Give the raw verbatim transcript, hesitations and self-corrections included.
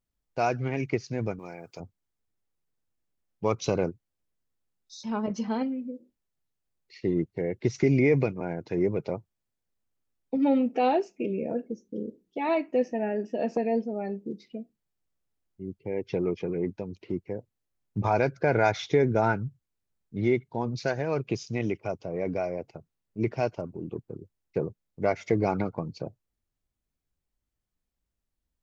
ताजमहल किसने बनवाया था? बहुत सरल। शाहजहां ने। ठीक है, किसके लिए बनवाया था ये बताओ। मुमताज के लिए, और किसके लिए? क्या इतना सरल सरल सवाल पूछ रहे हो? ठीक है, चलो चलो, एकदम ठीक है। भारत का राष्ट्रीय गान ये कौन सा है और किसने लिखा था या गाया था? लिखा था बोल दो पहले। चलो, राष्ट्रीय गाना कौन सा है?